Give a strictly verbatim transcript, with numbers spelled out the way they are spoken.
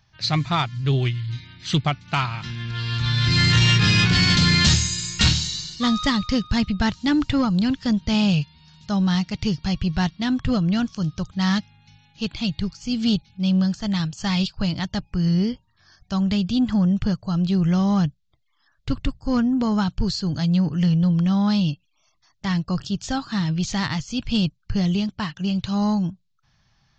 สัมภาษณ์โดยสุภัตตาหลังจากถึกภัยพิบัติน้ำท่วมย้อนเกินแตกต่อมาก็ถึกภัยพิบัติน้ำท่วมย้อนฝนตกหนักเฮ็ดให้ทุกชีวิตในเมืองสนามไซแขวงอัตตปือต้องได้ดิ้นหนเพื่อความอยู่รอดทุกๆคนบ่ว่าผู้สูงอายุหรือหนุ่มน้อยต่างก็คิดซอกหาวิชาอาชีพเฮ็ดเพื่อเลี้ยงปากเลี้ยงท้อง